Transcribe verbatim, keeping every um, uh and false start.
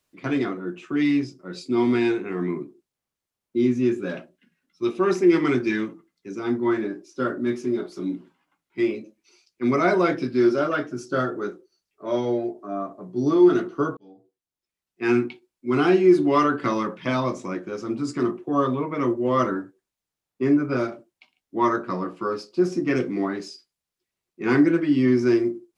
cutting out our trees, our snowman, and our moon. Easy as that. So the first thing I'm going to do is I'm going to start mixing up some paint. And what I like to do is I like to start with, oh, uh, a blue and a purple. And when I use watercolor palettes like this, I'm just going to pour a little bit of water into the watercolor first, just to get it moist. And I'm going to be using